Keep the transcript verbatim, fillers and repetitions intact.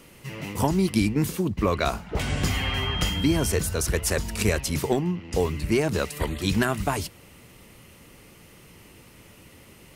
Promi gegen Foodblogger. Wer setzt das Rezept kreativ um und wer wird vom Gegner weich?